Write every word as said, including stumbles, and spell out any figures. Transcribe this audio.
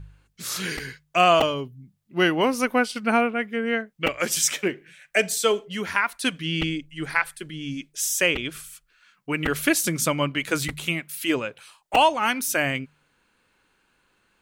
um, wait, what was the question? How did I get here? No, I'm just kidding. And so you have to be, you have to be safe when you're fisting someone because you can't feel it. All I'm saying